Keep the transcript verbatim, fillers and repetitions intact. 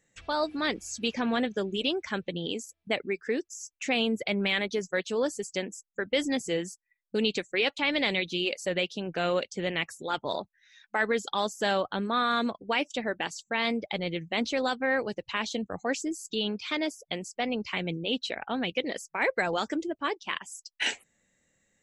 twelve months to become one of the leading companies that recruits, trains, and manages virtual assistants for businesses who need to free up time and energy so they can go to the next level. Barbara's also a mom, wife to her best friend, and an adventure lover with a passion for horses, skiing, tennis, and spending time in nature. Oh my goodness. Barbara, welcome to the podcast.